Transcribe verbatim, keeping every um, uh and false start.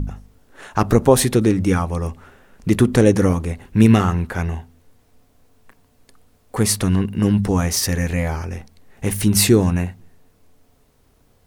A proposito del diavolo, di tutte le droghe, mi mancano. Questo non, non può essere reale. È finzione?